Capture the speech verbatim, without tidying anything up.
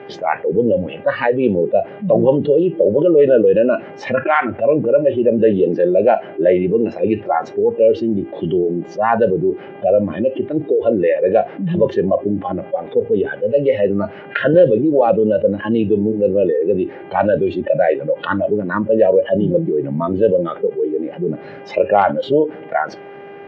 start over the moon, the highway motor, the home to eat over the Loina Loina, Sarakan, Karam Karamashidam, the Yens and Laga, Lady Bunasagi transporters in the Kudum, Sada Badu, Karamina Kitan Kohan Lerega, Tabaks and Mapumpana Panko Yada, the Gehadna, Kanabagi Wadunat and Hani the Moon and Valega, Kanadoshi Kadai, or Kanabu and Ampaya, animal in a Manzeba Nako, Aduna, Sarkan, so transport.